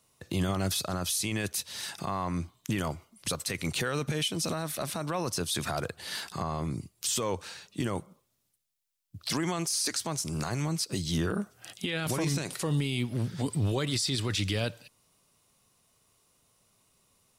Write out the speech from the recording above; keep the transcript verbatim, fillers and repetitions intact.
you know, and I've, and I've seen it, um, you know, because I've taken care of the patients and I've, I've had relatives who've had it. Um, so, you know, three months, six months, nine months, a year. Yeah. What from, do you think? For me, w- what you see is what you get.